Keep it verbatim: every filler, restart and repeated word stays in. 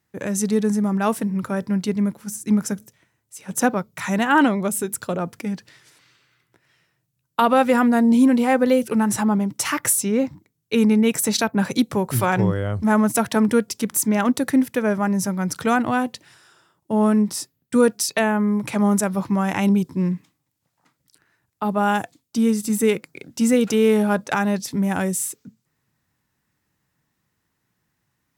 Also die hat uns immer am Laufenden gehalten und die hat immer, immer gesagt, sie hat selber keine Ahnung, was jetzt gerade abgeht. Aber wir haben dann hin und her überlegt und dann sind wir mit dem Taxi in die nächste Stadt nach Ipoh gefahren. Ipoh, ja. Weil wir uns gedacht haben, dort gibt es mehr Unterkünfte, weil wir waren in so einem ganz kleinen Ort. Und dort ähm, können wir uns einfach mal einmieten. Aber die, diese, diese Idee hat auch nicht mehr als